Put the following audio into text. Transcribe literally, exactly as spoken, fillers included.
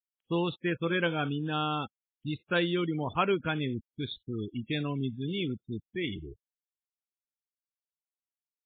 そうしてそれらがみんな、実際よりもはるかに美しく池の水に映っている。